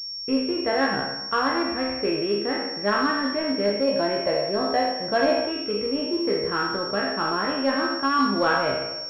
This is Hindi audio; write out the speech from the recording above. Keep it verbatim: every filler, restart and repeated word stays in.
इसी तरह आर्यभट्ट से लेकर रामानुजन जैसे गणितज्ञों तक गणित के कितने ही सिद्धांतों पर हमारे यहाँ काम हुआ है।